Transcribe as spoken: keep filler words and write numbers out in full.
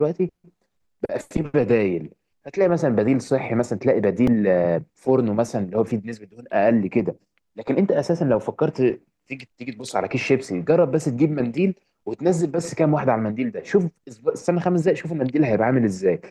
دلوقتي بقى في بدايل. هتلاقي مثلا بديل صحي، مثلا تلاقي بديل آه، فرن مثلا اللي هو فيه نسبه دهون اقل كده. لكن انت اساسا لو فكرت تيجي تيجي تبص على كيس شيبسي، جرب بس تجيب منديل وتنزل بس كام واحده على المنديل ده، شوف اسبوع- استنى خمس دقايق، شوف المنديل هيبقى عامل ازاي.